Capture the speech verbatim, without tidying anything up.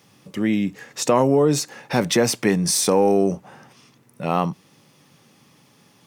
three Star Wars have just been so um,